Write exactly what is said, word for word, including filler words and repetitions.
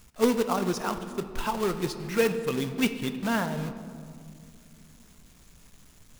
Oh, that I was out of the power of this dreadfully wicked man!